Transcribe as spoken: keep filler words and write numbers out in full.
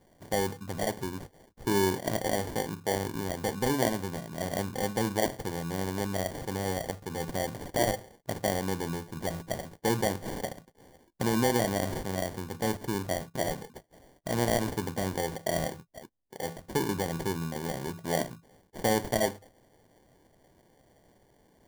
played the Vikings, who are certain for, you know, they, they wanted to win, and, and they want to win. They want to win that scenario after they've had the start. That's why I knew they moved to jump back. They've done some that. I mean, maybe I'm asking that, but those teams have had it. And then obviously the Bengals have uh, completely been improving their way each win. So it's like,